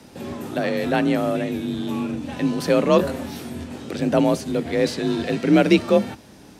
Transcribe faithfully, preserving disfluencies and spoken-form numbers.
El año en el Museo Rock presentamos lo que es el, el primer disco,